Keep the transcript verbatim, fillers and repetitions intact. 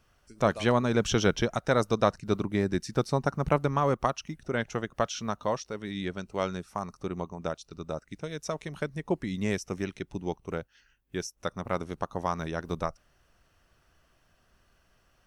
Tak, wzięła najlepsze rzeczy, a teraz dodatki do drugiej edycji. To są tak naprawdę małe paczki, które jak człowiek patrzy na koszt i ewentualny fan, który mogą dać te dodatki, to je całkiem chętnie kupi i nie jest to wielkie pudło, które jest tak naprawdę wypakowane jak dodatki.